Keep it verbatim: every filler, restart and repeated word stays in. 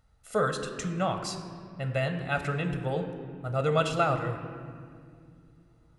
First, two knocks, and then, after an interval, another much louder.